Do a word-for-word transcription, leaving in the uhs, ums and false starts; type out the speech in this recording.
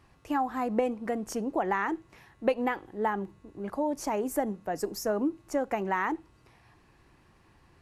theo hai bên gân chính của lá. Bệnh nặng làm khô cháy dần và rụng sớm, trơ cành lá.